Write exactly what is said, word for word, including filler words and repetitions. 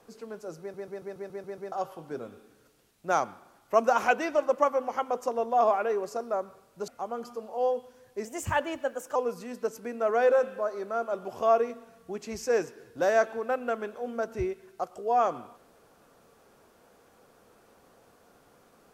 instruments as being, being, being, being, being, being, being are forbidden. Now, from the hadith of the Prophet Muhammad sallallahu alayhi wa sallam, amongst them all, is this hadith that the scholars use that's been narrated by Imam al-Bukhari, which he says, لا يكونن من أمتي أقوام